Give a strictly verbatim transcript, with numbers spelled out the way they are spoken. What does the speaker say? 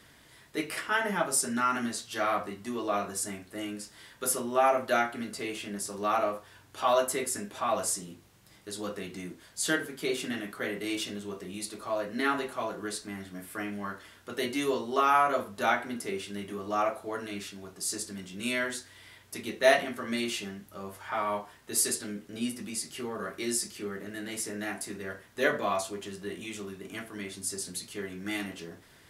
They kind of have a synonymous job. They do a lot of the same things, but it's a lot of documentation. It's a lot of politics and policy is what they do. Certification and accreditation is what they used to call it. Now they call it risk management framework, but they do a lot of documentation. They do a lot of coordination with the system engineers to get that information of how the system needs to be secured or is secured, and then they send that to their, their boss, which is the, usually the information system security manager.